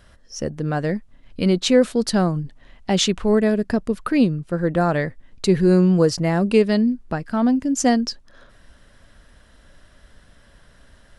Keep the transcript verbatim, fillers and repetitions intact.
said the mother, in a cheerful tone, as she poured out a cup of cream for her daughter, to whom was now given, by common consent,